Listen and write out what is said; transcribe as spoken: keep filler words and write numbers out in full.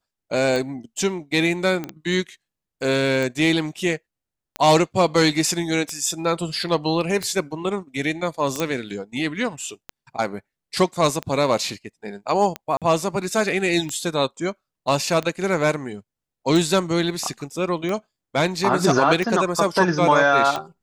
e, tüm gereğinden büyük e, diyelim ki Avrupa bölgesinin yöneticisinden tut şuna bunları hepsi de bunların gereğinden fazla veriliyor. Niye biliyor musun? Abi çok fazla para var şirketin elinde. Ama o fa- fazla parayı sadece en en üste dağıtıyor. Aşağıdakilere vermiyor. O yüzden böyle bir sıkıntılar oluyor. Bence Abi mesela zaten Amerika'da o mesela bu çok kapitalizm daha o rahat ya. yaşanıyor.